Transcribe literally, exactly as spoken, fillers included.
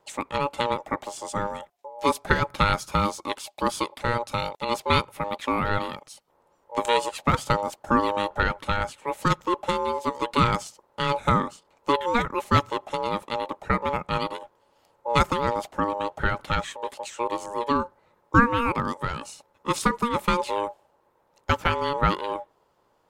for entertainment purposes only. This podcast has explicit content and is meant for a mature audience. The views expressed on this poorly made podcast reflect the opinions of the guest and host. They do not reflect the opinion of any department or entity. Nothing on this poorly made podcast should be construed as legal or marital advice. If something offends you, I kindly invite you